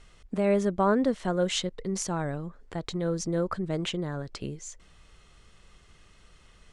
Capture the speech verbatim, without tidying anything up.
There is a bond of fellowship in sorrow that knows no conventionalities.